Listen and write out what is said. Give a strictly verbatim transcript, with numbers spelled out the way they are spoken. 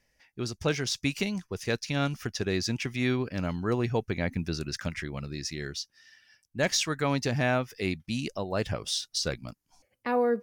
It was a pleasure speaking with Etienne for today's interview, and I'm really hoping I can visit his country one of these years. Next, we're going to have a Be a Lighthouse segment. Our